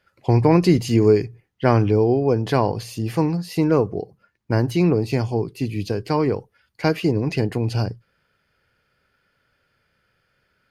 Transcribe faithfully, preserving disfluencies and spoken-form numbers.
弘光帝继位，让刘文照袭封新乐伯，南京沦陷后寄居在昭有，开辟农田种菜。